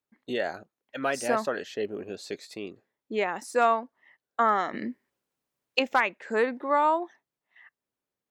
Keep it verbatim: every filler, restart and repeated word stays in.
Yeah, and my dad so, started shaving when he was sixteen. Yeah, so, um, if I could grow,